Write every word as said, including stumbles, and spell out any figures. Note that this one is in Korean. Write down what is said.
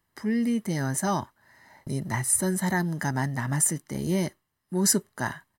분리되어서 이 낯선 사람과만 남았을 때의 모습과